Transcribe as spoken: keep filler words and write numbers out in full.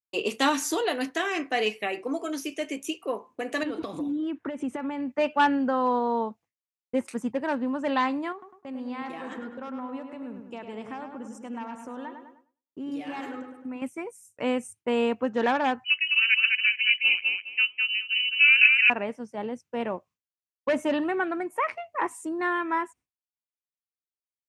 estabas sola, no estabas en pareja. ¿Y cómo conociste a este chico? Cuéntamelo todo. Sí, precisamente cuando despuesito que nos vimos del año, tenía, pues, ¿Ya? otro novio que me que había dejado, por eso es que andaba sola. Y a ¿Ya? los meses, este, pues, yo la verdad las redes sociales, pero, pues, él me mandó mensaje, así nada más.